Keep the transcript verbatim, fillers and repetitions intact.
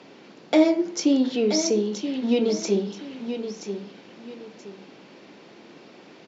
N T U C Unity. Unity. Unity.